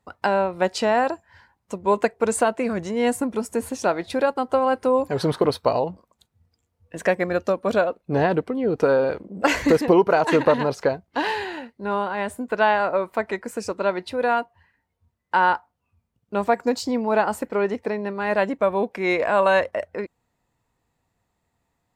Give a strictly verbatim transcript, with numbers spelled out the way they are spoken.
uh, večer, to bylo tak po desáté hodině, jsem prostě se šla vyčurat na toaletu. Já už jsem skoro spal. Neskákej mi do toho pořád. Ne, doplňuju, to je, to je spolupráce partnerská. No a já jsem teda fakt jako se šla teda vyčurat a no fakt noční můra asi pro lidi, kteří nemají rádi pavouky, ale